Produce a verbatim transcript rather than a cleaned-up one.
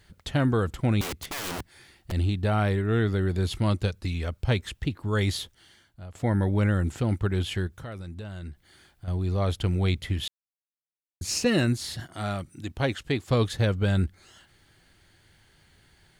September of twenty eighteen, and he died earlier this month at the uh, Pikes Peak race. Uh, former winner and film producer Carlin Dunn. Uh, we lost him way too soon. Since, uh, the Pikes Peak folks have been